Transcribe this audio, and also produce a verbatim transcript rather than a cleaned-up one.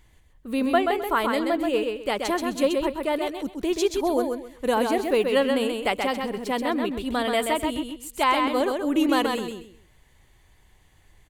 Wimbledon फायनलमध्ये त्याच्या विजयी फटक्याने उत्तेजित होऊन रॉजर फेडररने त्याच्या घरच्यांना मिठी मारण्यासाठी स्टँडवर उडी मारली.